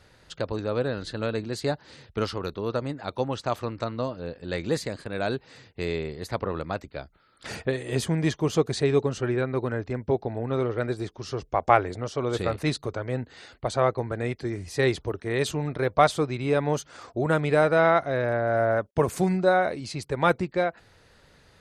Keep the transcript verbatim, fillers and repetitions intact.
que ha podido haber en el seno de la Iglesia, pero sobre todo también a cómo está afrontando eh, la Iglesia en general eh, esta problemática. Es un discurso que se ha ido consolidando con el tiempo como uno de los grandes discursos papales, no solo de sí. Francisco, también pasaba con Benedicto dieciséis, porque es un repaso, diríamos, una mirada eh, profunda y sistemática